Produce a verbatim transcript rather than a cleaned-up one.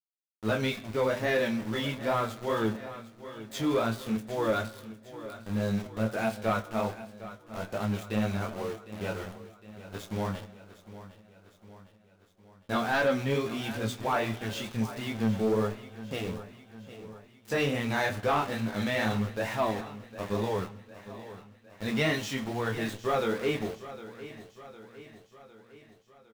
Let me go ahead and read God's word to us and for us, and then let's ask God's help uh, to understand that word together this morning. Now Adam knew Eve his wife, and she conceived and bore Cain, saying, I have gotten a man with the help of the Lord. And again she bore his brother Abel.